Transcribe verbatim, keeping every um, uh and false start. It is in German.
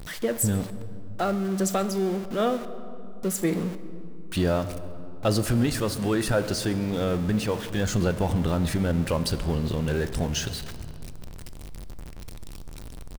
jetzt. Ja. Ähm, das waren so, ne? Deswegen. Ja. Also für mich, was, wo ich halt, deswegen äh, bin ich auch, ich bin ja schon seit Wochen dran, ich will mir ein Drumset holen, so ein elektronisches.